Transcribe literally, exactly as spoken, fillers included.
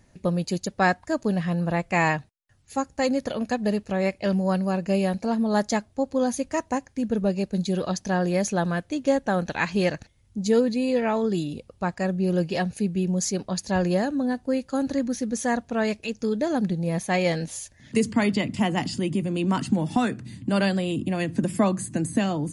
pemicu cepat kepunahan mereka. Fakta ini terungkap dari proyek ilmuwan warga yang telah melacak populasi katak di berbagai penjuru Australia selama tiga tahun terakhir. Jody Rowley, pakar biologi amfibi Museum Australia, mengakui kontribusi besar proyek itu dalam dunia sains. This project has actually given me much more hope, not only, you know, for the frogs themselves,